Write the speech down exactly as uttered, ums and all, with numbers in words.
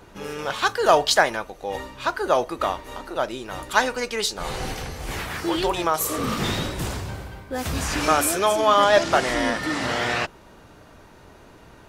うーん、白が置きたいな、ここ。白が置くか。白がでいいな。回復できるしな。これ取ります。まあ、スノホはやっぱね、